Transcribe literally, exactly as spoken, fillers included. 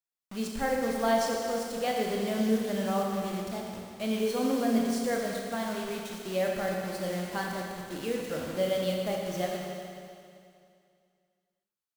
These particles lie so close together that no movement at all can be detected, and it is only when the disturbance finally reaches the air particles that are in contact with the eardrum that any effect is evident.